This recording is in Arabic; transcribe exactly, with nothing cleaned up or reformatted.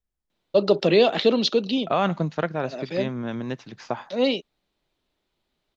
ضجه بطريقه، اخرهم سكوت جيم. اه انا كنت اتفرجت على آه، سكوت جيم فاهم. من نتفليكس، صح. اي